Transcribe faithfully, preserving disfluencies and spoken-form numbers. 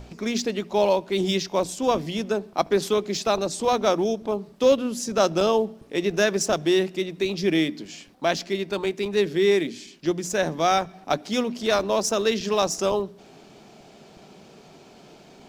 ciclista de coloca em risco a sua vida, a pessoa que está na sua garupa. Todo cidadão, ele deve saber que ele tem direitos, mas que ele também tem deveres de observar aquilo que a nossa legislação